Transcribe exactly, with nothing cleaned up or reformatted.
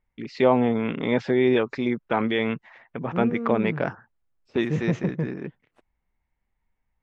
visión en, en ese videoclip también es bastante Mm, icónica. Sí, sí, sí, sí, sí.